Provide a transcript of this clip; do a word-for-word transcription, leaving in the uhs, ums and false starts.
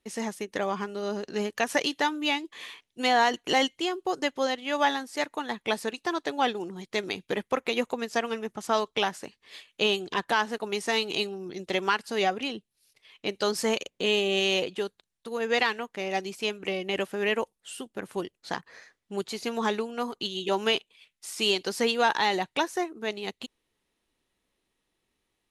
Ese es así, trabajando de- desde casa y también me da el, la- el tiempo de poder yo balancear con las clases. Ahorita no tengo alumnos este mes, pero es porque ellos comenzaron el mes pasado clases. En, acá se comienza en, en- entre marzo y abril. Entonces, eh, yo tuve verano, que era diciembre, enero, febrero, súper full. O sea, muchísimos alumnos y yo me, sí, entonces iba a las clases, venía aquí